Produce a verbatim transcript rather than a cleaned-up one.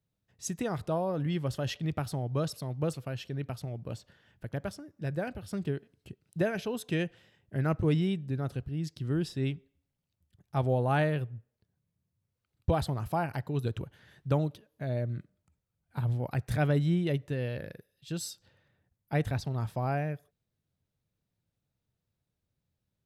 Si t'es en retard, lui, il va se faire chicaner par son boss, puis son boss va se faire chicaner par son boss. Fait que la personne, la dernière personne que, que dernière chose qu'un employé d'une entreprise qui veut, c'est avoir l'air pas à son affaire à cause de toi. Donc, euh, avoir, être travailler, être euh, juste être à son affaire,